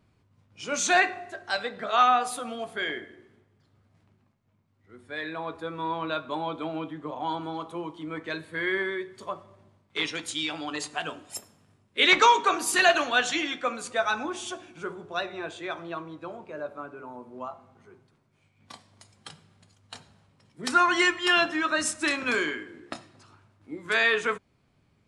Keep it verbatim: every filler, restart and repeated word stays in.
Je jette avec grâce mon feu. Je fais lentement l'abandon du grand manteau qui me calfeutre et je tire mon espadon. Élégant comme Céladon, agile comme Scaramouche, je vous préviens, cher Myrmidon, qu'à la fin de l'envoi, je touche. Vous auriez bien dû rester neutre. Où vais-je vous...